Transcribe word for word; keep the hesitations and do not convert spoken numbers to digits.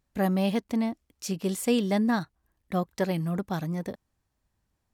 പ്രമേഹത്തിന് ചികിത്സയില്ലെന്നാ doctor എന്നോട് പറഞ്ഞത്.